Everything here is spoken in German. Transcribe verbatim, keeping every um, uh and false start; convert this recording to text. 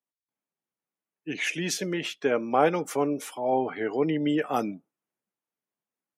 Ich schließe mich der Meinung von Frau Hieronymi an.